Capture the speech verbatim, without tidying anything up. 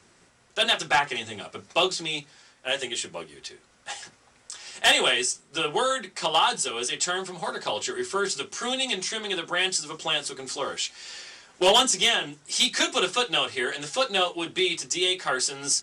Doesn't have to back anything up. It bugs me, and I think it should bug you too. Anyways, the word calazo is a term from horticulture. It refers to the pruning and trimming of the branches of a plant so it can flourish. Well, once again, he could put a footnote here, and the footnote would be to D A Carson's